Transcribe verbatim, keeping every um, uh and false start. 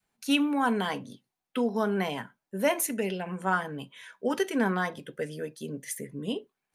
βασική μου ανάγκη του γονέα δεν συμπεριλαμβάνει ούτε την ανάγκη του παιδιού εκείνη τη στιγμή,